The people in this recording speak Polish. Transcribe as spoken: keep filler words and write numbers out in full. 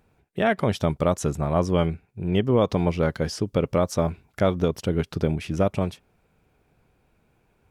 Jakąś tam pracę znalazłem. Nie była to może jakaś super praca. Każdy od czegoś tutaj musi zacząć.